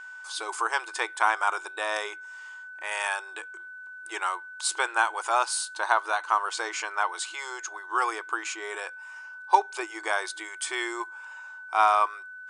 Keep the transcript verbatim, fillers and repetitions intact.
So for him to take time out of the day and, you know, spend that with us to have that conversation, that was huge. We really appreciate it. Hope that you guys do too. Um,